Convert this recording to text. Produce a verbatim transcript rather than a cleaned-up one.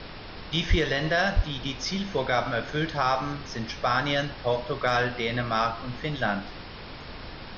Die vier Länder, die die Zielvorgaben erfüllt haben, sind Spanien, Portugal, Dänemark und Finnland.